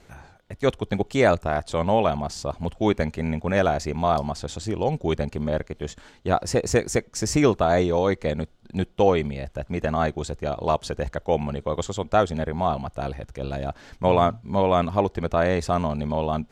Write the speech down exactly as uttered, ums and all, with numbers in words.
että jotkut niin kuin kieltää, että se on olemassa, mutta kuitenkin niin kuin elää siinä maailmassa, jossa sillä on kuitenkin merkitys. Ja se, se, se, se silta ei ole oikein nyt, nyt toimi, että, että miten aikuiset ja lapset ehkä kommunikoi, koska se on täysin eri maailma tällä hetkellä. Ja me ollaan, me ollaan haluttiin me tai ei sanoa, niin me ollaan